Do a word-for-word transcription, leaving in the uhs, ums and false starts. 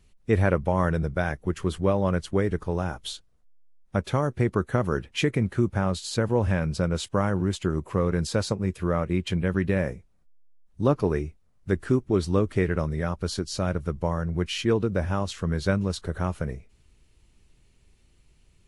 It had a barn in the back which was well on its way to collapse. A tar paper-covered chicken coop housed several hens and a spry rooster who crowed incessantly throughout each and every day. Luckily, the coop was located on the opposite side of the barn, which shielded the house from his endless cacophony.